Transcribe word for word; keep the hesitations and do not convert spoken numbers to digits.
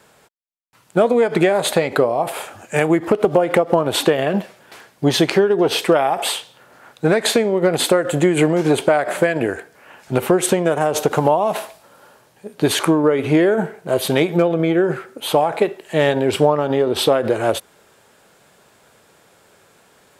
Now that we have the gas tank off and we put the bike up on a stand, we secured it with straps, the next thing we're going to start to do is remove this back fender. And the first thing that has to come off, this screw right here, that's an eight millimeter socket, and there's one on the other side that has